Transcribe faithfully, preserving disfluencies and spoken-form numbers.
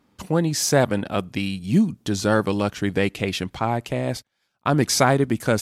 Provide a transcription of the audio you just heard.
twenty-seven of the You Deserve a Luxury Vacation podcast. I'm excited because